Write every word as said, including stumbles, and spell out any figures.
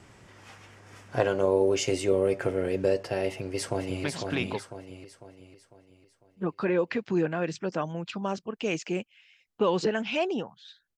I don't know which is your recovery, but I think this one Me is, one is, explico. one is, one is, one is, one Yo is. creo que pudieron haber explotado mucho más porque es que todos eran genios.